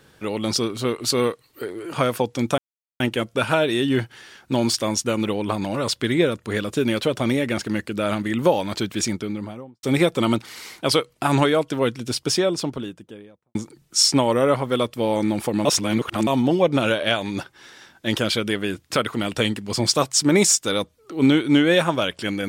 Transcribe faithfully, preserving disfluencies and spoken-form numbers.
rollen så, så, så har jag fått en tanke att det här är ju någonstans den roll han har aspirerat på hela tiden. Jag tror att han är ganska mycket där han vill vara, naturligtvis inte under de här omständigheterna, men alltså, han har ju alltid varit lite speciell som politiker i att han snarare har velat vara någon form av samordnare än än kanske det vi traditionellt tänker på som statsminister. Att, och nu, nu är han verkligen den